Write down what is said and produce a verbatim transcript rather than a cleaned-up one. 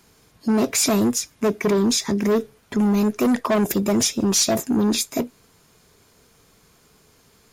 In exchange, the Greens agreed to maintain confidence in Chef Minister